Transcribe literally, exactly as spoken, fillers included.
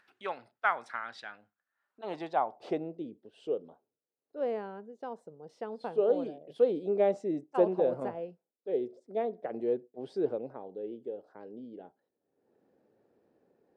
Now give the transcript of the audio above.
用倒插香，那个就叫天地不顺嘛。对啊，这叫什么相反过来？所以所以应该是真的哈，对，应该感觉不是很好的一个含义啦。